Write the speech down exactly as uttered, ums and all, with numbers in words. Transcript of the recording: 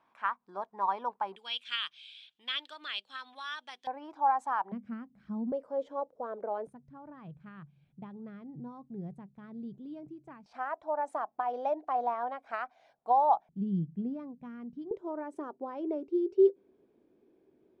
คะลดน้อยลงไปด้วยค่ะนั่นก็หมายความว่าแบตเตอรี่โทรศัพท์นะคะเขาไม่ค่อยชอบความร้อนสักเท่าไหร่ค่ะดังนั้นนอกเหนือจากการหลีกเลี่ยงที่จะชาร์จโทรศัพท์ไปเล่นไปแล้วนะคะก็หลีกเลี่ยงการทิ้งโทรศัพท์ไว้ในที่ที่